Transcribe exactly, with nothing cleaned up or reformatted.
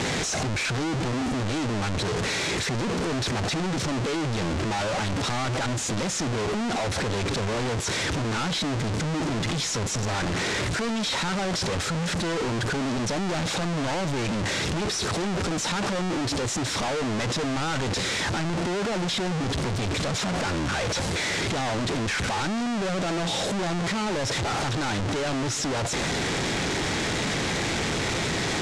im schwebenden Regenmantel. Philipp und Mathilde von Belgien, mal ein paar ganz lässige, unaufgeregte Royals, Monarchen wie du und ich sozusagen. König Harald der Fünfte und Königin Sonja von Norwegen, nebst Kronprinz Haakon und dessen Frau Mette-Marit, eine bürgerliche mit bewegter Vergangenheit. Ja, und in Spanien wäre da noch Juan Carlos. Ach nein, der müsste ja...